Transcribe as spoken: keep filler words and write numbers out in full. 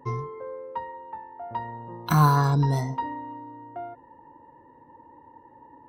阿们。